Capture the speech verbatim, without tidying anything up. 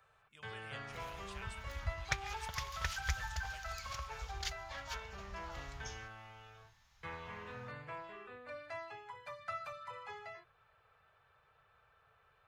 You'll really enjoy the chats with people like this podcast and lots of